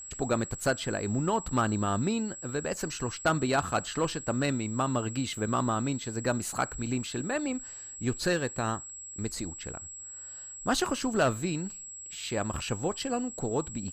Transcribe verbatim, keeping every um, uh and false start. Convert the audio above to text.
יש פה גם את הצד של האמונות, מה אני מאמין, ובעצם שלושתם ביחד, שלושת הממים, מה מרגיש ומה מאמין, שזה גם משחק מילים של ממים, יוצר את המציאות שלנו. מה שחשוב להבין, שהמחשבות שלנו קורות בעיקר